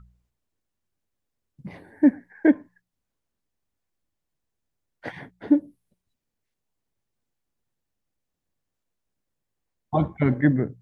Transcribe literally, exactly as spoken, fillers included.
فكر كده.